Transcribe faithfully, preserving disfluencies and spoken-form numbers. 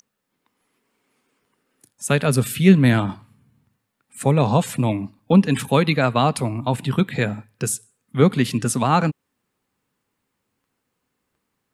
Seid also vielmehr voller Hoffnung und in freudiger Erwartung auf die Rückkehr des wirklichen, des wahren